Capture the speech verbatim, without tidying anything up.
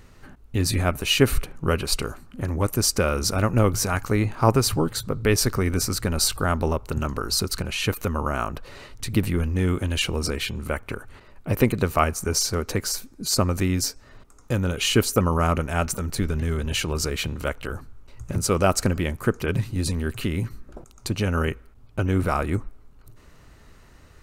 is you have the shift register. And what this does, I don't know exactly how this works, but basically this is going to scramble up the numbers. So it's going to shift them around to give you a new initialization vector. I think it divides this, so it takes some of these and then it shifts them around and adds them to the new initialization vector. And so that's going to be encrypted using your key to generate a new value.